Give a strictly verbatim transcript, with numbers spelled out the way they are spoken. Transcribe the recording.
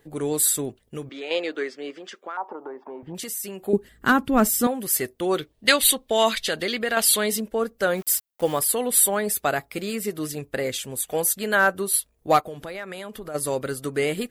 Grosso. No biênio dois mil e vinte e quatro a dois mil e vinte e cinco, a atuação do setor deu suporte a deliberações importantes, como as soluções para a crise dos empréstimos consignados, o acompanhamento das obras do B R